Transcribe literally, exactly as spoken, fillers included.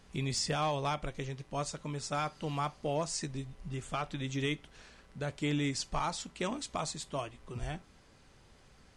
inicial lá para que a gente possa começar a tomar posse de, de fato e de direito daquele espaço, que é um espaço histórico, né?